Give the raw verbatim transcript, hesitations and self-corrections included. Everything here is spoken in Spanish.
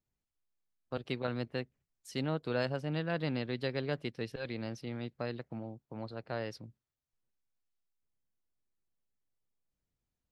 Porque igualmente, si no, tú la dejas en el arenero y llega el gatito y se orina encima y paila, ¿cómo, cómo saca eso?